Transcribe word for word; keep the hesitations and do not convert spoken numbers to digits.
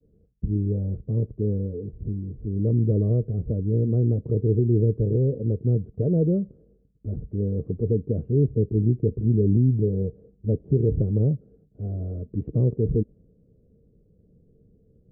Puis, euh, je pense que c'est, c'est l'homme de l'heure quand ça vient même à protéger les intérêts maintenant du Canada, parce qu'il ne faut pas se le cacher, c'est un peu lui qui a pris le lead euh, là-dessus récemment. Euh, puis, je pense que c'est